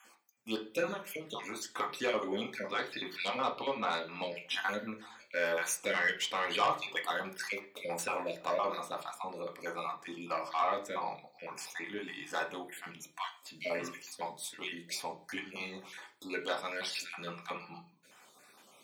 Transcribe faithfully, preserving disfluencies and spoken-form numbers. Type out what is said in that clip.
il y a tellement de films qui ont juste copié Halloween, qu'on dirait que c'est vraiment pas ma, mon jam. Euh, c'était un, c'était un genre qui était quand même très conservateur dans sa façon de représenter l'horreur. On, on le sait, là, les ados qui font du pot, qui baissent, qui sont tués, qui sont punis, le personnage qui se nomme comme